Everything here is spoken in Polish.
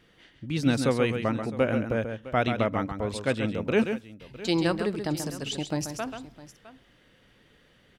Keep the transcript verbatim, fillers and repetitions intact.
biznesowej w banku B N P Paribas Bank Polska. Dzień dobry. Dzień dobry, witam serdecznie Państwa.